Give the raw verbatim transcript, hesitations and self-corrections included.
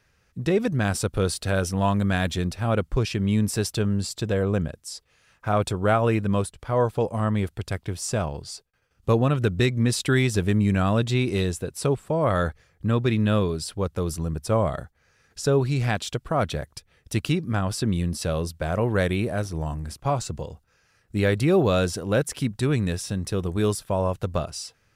David Massapust has long imagined how to push immune systems to their limits, how to rally the most powerful army of protective cells. But one of the big mysteries of immunology is that so far, nobody knows what those limits are. So he hatched a project to keep mouse immune cells battle-ready as long as possible. The idea was, let's keep doing this until the wheels fall off the bus.